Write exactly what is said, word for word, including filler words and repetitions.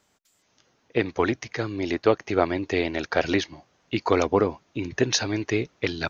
En política militó activamente en el carlismo y colaboró intensamente en la